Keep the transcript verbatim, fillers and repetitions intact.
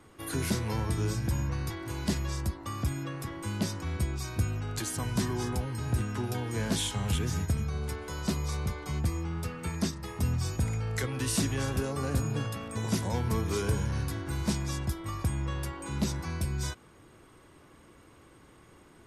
que je m'en vais. Tes sanglots longs n'y pourront rien changer. Comme d'ici bien Verlaine au vent mauvais.